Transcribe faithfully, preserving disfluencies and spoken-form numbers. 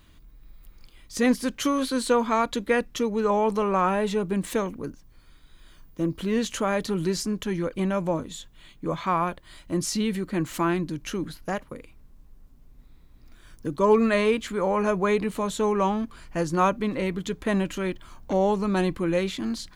Since the truth is so hard to get to with all the lies you have been filled with, then please try to listen to your inner voice, your heart, and see if you can find the truth that way. The golden age we all have waited for so long has not been able to penetrate all the manipulations